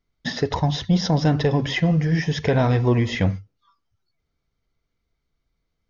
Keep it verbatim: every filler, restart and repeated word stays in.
s'est transmis sans interruption du jusqu'à la Révolution.